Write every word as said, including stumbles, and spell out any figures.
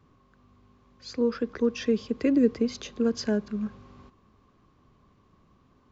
слушать лучшие хиты две тысячи двадцатого